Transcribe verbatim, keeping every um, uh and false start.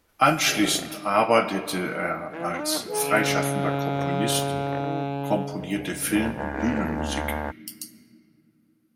Anschließend arbeitete er als freischaffender Komponist, komponierte Film- und Bühnenmusik.